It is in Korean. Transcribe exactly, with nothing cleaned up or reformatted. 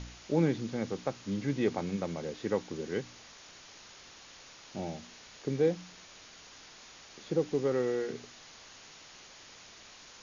오늘 신청해서 딱 이 주 뒤에 받는단 말이야, 실업급여를. 어, 근데 실업급여를